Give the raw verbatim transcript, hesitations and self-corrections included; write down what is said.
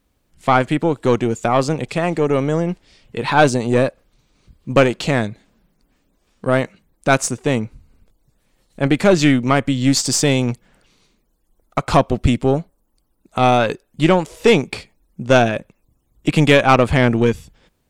five people, go to a thousand. It can go to a million. It hasn't yet, but it can, right? That's the thing. And because you might be used to seeing a couple people, uh, you don't think that it can get out of hand with